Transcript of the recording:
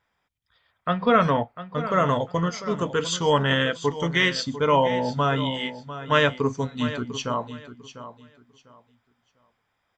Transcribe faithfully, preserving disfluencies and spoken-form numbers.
Ancora no, ancora no. Ho conosciuto persone portoghesi, però mai, mai approfondito, diciamo.